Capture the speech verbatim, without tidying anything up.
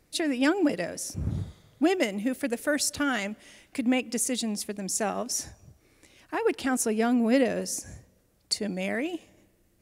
These are the young widows, women who for the first time could make decisions for themselves. I would counsel young widows to marry,